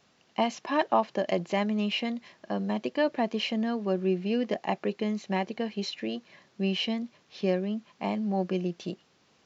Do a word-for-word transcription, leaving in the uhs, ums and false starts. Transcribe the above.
as part of the examination a medical practitioner will review the applicant's medical history vision hearing and mobility